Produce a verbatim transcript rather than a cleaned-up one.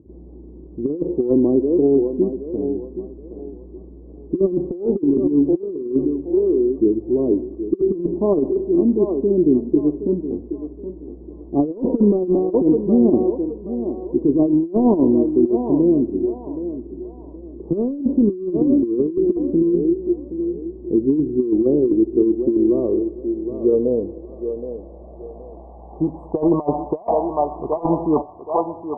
Therefore my soul keeps them. The unfolding of your word gives light. It imparts understanding to the simple. I open my mouth and hand, because I long for your commandments. Turn to me and be gracious to me, as is your way with those who love your name. Keep steady my steps according to your